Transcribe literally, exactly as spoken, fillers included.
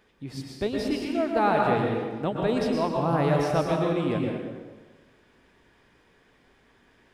E pense de verdade aí. Não pense logo, ah, é a sabedoria.